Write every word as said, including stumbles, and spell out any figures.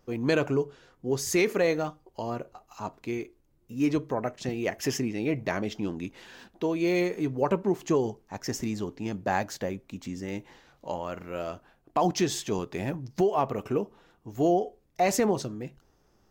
तो इनमें रख लो, वो सेफ रहेगा और आपके ये जो प्रोडक्ट्स हैं, ये एक्सेसरीज हैं, ये डैमेज नहीं होंगी। तो ये वाटरप्रूफ जो एक्सेसरीज होती हैं, बैग्स टाइप की चीज़ें और पाउचेस जो होते हैं वो आप रख लो। वो ऐसे मौसम में